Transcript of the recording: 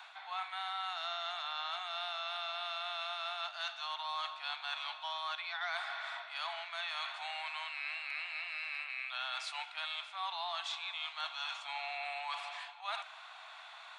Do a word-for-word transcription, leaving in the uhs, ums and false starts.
وما أدراك ما القارعة يوم يكون الناس كالفراش المبثوث